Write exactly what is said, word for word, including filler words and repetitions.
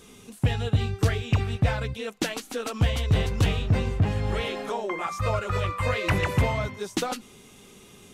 Infinity gravy, gotta give thanks to the man that made me. Red gold, I started went crazy. As far as this done